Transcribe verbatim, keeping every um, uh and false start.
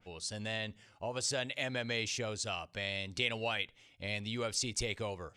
And then all of a sudden M M A shows up and Dana White and the U F C take over.